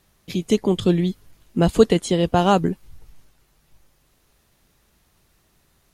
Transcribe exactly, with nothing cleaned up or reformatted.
vérité contre lui, ma faute est irréparable.